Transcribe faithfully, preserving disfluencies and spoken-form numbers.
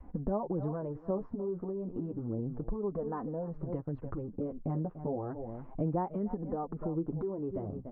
The belt was running so smoothly and evenly, the poodle did not notice the difference between it and the four, and got into the belt before we could do anything.